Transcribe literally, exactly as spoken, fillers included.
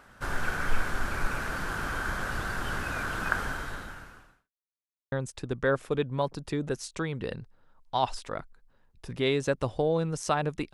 To the barefooted multitude that streamed in, awestruck, to gaze at the hole in the side of the